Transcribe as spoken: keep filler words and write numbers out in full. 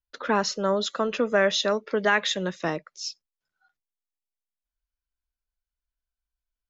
Krasnow's controversial production effects.